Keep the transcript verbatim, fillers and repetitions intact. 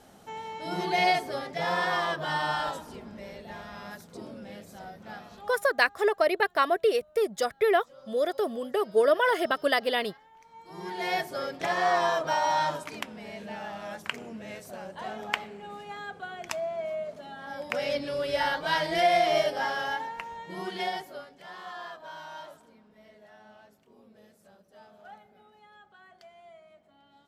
ଟିକସ ଦାଖଲ କରିବା କାମଟି ଏତେ ଜଟିଳ, ମୋର ତ ମୁଣ୍ଡ ଗୋଳମାଳ ହେବାକୁ ଲାଗିଲାଣି।